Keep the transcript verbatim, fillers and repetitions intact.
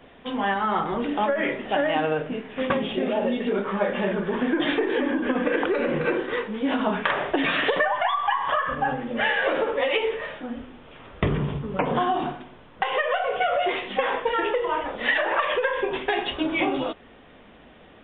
My arm. I'm straight, straight out of it. You two are quite capable. Yuck. Ready? Oh. I'm not touching you.